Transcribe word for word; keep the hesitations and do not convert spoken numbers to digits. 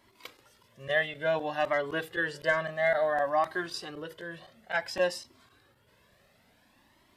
And there you go. We'll have our lifters down in there, or our rockers and lifter access.